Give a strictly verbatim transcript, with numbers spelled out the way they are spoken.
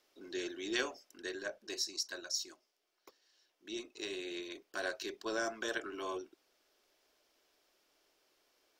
del video de la desinstalación. Bien, eh, para que puedan ver lo,